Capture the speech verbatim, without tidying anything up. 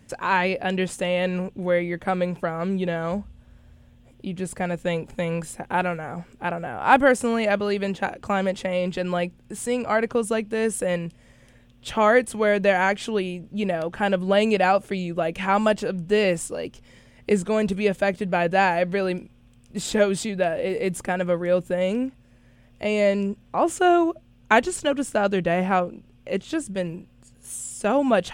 I understand where you're coming from, you know. You just kind of think things, I don't know. I don't know. I personally, I believe in ch- climate change, and like seeing articles like this and charts where they're actually, you know, kind of laying it out for you, like how much of this like is going to be affected by that. It really shows you that it, it's kind of a real thing. And also, I just noticed the other day how it's just been so much